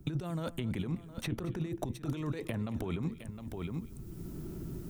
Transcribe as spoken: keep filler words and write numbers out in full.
വലുതാണ് എങ്കിലും ചിത്രത്തിലെ കുത്തുകളുടെ എണ്ണം പോലും എണ്ണം പോലും